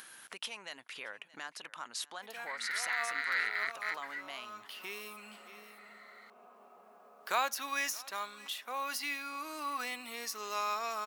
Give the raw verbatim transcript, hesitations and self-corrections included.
The king then appeared, mounted upon a splendid horse of Saxon breed with a flowing mane. King, God's wisdom chose you in his love.